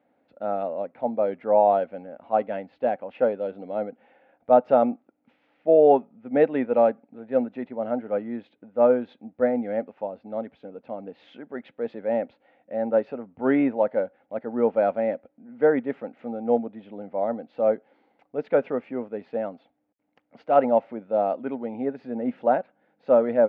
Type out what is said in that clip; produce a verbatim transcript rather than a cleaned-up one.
uh, like combo drive and high gain stack. I'll show you those in a moment. But um, for the medley that I did on the G T one hundred, I used those brand new amplifiers ninety percent of the time. They're super expressive amps, and they sort of breathe like a like a real valve amp. Very different from the normal digital environment. So let's go through a few of these sounds. Starting off with uh, Little Wing here. This is an E flat. So we have